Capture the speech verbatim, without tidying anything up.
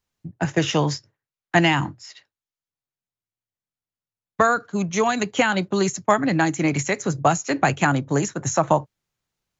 officials announced. Burke, who joined the county police department in nineteen eighty-six, was busted by county police with the Suffolk